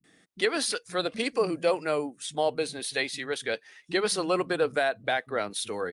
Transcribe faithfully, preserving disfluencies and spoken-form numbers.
Give us, for the people who don't know small business Stacy Riska, give us a little bit of that background story.